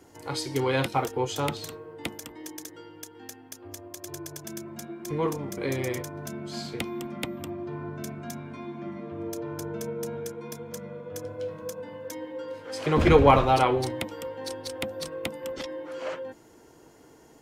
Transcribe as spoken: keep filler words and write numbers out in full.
Así que voy a dejar cosas. Tengo... Eh, sí. Es que no quiero guardar aún.